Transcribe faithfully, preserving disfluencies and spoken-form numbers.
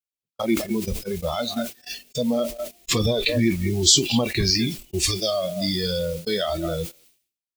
قريب على مده قريبه عاجله ثم فضاء كبير اللي هو سوق مركزي وفضاء لبيع